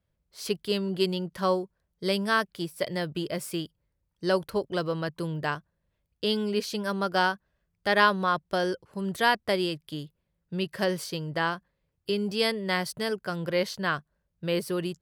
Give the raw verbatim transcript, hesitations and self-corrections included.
ꯁꯤꯛꯀꯤꯝꯒꯤ ꯅꯤꯡꯊꯧ ꯂꯩꯉꯥꯛꯀꯤ ꯆꯠꯅꯕꯤ ꯑꯁꯤ ꯂꯧꯊꯣꯛꯂꯕ ꯃꯇꯨꯡꯗ ꯏꯪ ꯂꯤꯁꯤꯡ ꯑꯃꯒ ꯇꯔꯥꯃꯥꯄꯜ ꯍꯨꯝꯗ꯭ꯔꯥꯇꯔꯦꯠꯀꯤ ꯃꯤꯈꯜꯁꯤꯡꯗ ꯏꯟꯗꯤꯌꯟ ꯅꯦꯁꯅꯦꯜ ꯀꯪꯒ꯭ꯔꯦꯁꯅ ꯃꯦꯖꯣꯔꯤꯇꯤ